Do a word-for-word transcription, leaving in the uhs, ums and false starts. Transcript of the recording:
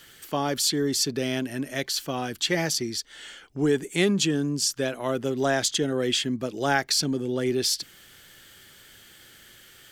five Series sedan and X five chassis with engines that are the last generation but lack some of the latest